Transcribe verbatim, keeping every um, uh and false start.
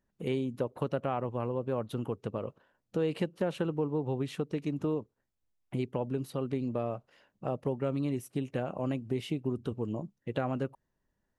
এই দক্ষতাটা আরো ভালোভাবে অর্জন করতে পারো। তো এই ক্ষেত্রে আসলে বলবো ভবিষ্যতে কিন্তু এই প্রবলেম সলভিং বা প্রোগ্রামিং এর স্কিলটা অনেক বেশি গুরুত্বপূর্ণ। এটা আমাদের